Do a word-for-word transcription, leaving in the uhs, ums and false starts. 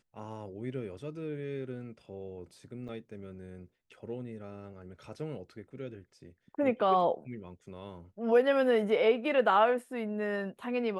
아, 오히려 여자들은 더 지금 나이 때면은 결혼이랑 아니면 가정을 어떻게 꾸려야 될지 이런 그게 더 그니까 고민이 많구나. 왜냐면은 이제 아기를 낳을 수 있는 당연히 뭐